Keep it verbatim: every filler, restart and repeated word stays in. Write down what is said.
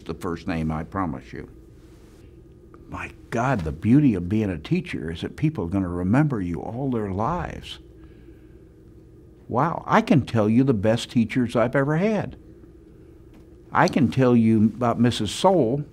the first name, I promise you. My God, the beauty of being a teacher is that people are going to remember you all their lives. Wow, I can tell you the best teachers I've ever had. I can tell you about Missus Soul,